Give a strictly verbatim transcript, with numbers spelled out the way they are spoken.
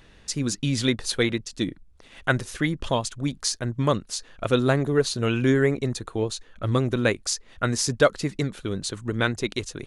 he was easily persuaded to do, and the three passed weeks and months of a languorous and alluring intercourse among the lakes and the seductive influence of romantic Italy.